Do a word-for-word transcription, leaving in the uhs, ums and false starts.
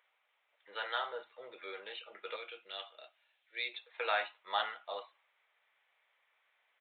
Sein Name ist ungewöhnlich und bedeutet nach Reed vielleicht Mann aus